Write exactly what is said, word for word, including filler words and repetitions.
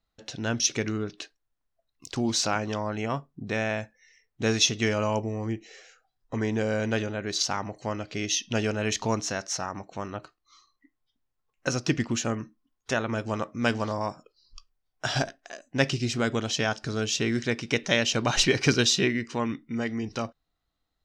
nem sikerült túlszárnyalnia, de, de ez is egy olyan album, ami, amin nagyon erős számok vannak, és nagyon erős koncertszámok vannak. Ez a tipikusan tényleg megvan, megvan a nekik is megvan a saját közönségük, nekik egy teljesen másfél közönségük van meg, mint a